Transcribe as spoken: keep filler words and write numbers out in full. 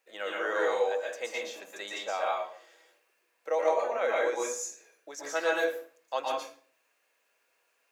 you know, real attention for detail. But what I want to know was, was kind of, entre-